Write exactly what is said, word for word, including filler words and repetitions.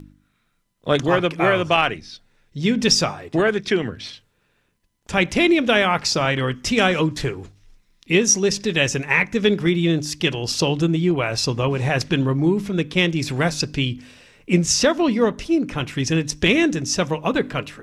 Like, where are the, where are the bodies? You decide. Where are the tumors? Titanium dioxide, or T i O two, is listed as an active ingredient in Skittles sold in the U S, although it has been removed from the candy's recipe in several European countries, and it's banned in several other countries.